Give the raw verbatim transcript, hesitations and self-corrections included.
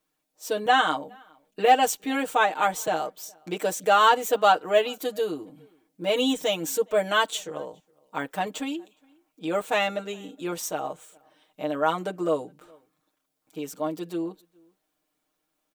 So now, let us purify ourselves, because God is about ready to do many things supernatural, our country, your family, yourself, and around the globe. He is going to do